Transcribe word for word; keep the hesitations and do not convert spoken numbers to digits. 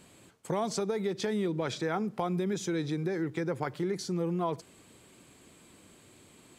Fransa'da geçen yıl başlayan pandemi sürecinde ülkede fakirlik sınırının altında